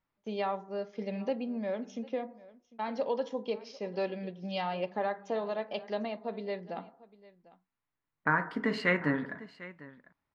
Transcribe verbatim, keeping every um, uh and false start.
yazdığı filmde bilmiyorum. Çünkü bence o da çok yakışırdı Ölümlü Dünya'ya. Karakter olarak ekleme yapabilirdi. Belki de şeydir.